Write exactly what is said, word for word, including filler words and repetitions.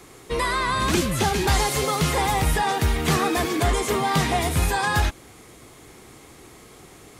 미처 말하지 못해서 다만 너를 좋아했어.